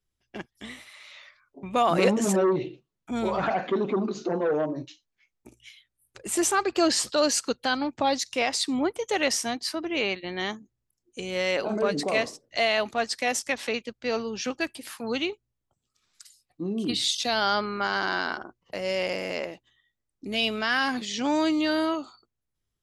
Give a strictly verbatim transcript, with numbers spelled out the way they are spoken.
Bom, eu, hum, aquele que nunca se tornou homem. Você sabe que eu estou escutando um podcast muito interessante sobre ele, né? É um, podcast, é um podcast que é feito pelo Juca Kfouri, hum. que chama é, Neymar Júnior